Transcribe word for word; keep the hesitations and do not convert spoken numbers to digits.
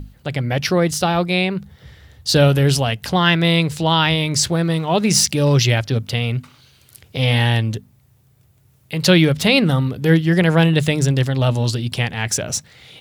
like a Metroid style game. So there's like climbing, flying, swimming, all these skills you have to obtain. And until you obtain them, you're going to run into things in different levels that you can't access.